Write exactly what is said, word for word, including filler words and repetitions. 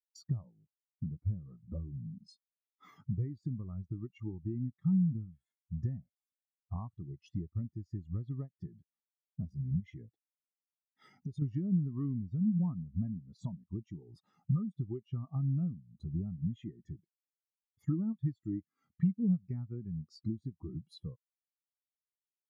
skull, and a pair of bones. They symbolize the ritual being a kind of death, after which the apprentice is resurrected as an initiate. The sojourn in the room is only one of many Masonic rituals, most of which are unknown to the uninitiated. Throughout history, people have gathered in exclusive groups for